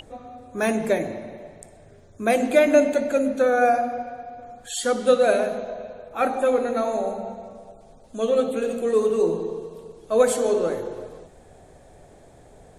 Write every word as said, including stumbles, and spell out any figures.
Mankind. Mankind ಅಂತಕ್ಕಂಥ ಶಬ್ದದ ಅರ್ಥವನ್ನು ನಾವು ಮೊದಲು ತಿಳಿದುಕೊಳ್ಳುವುದು ಅವಶ್ಯವಾಗಿದೆ.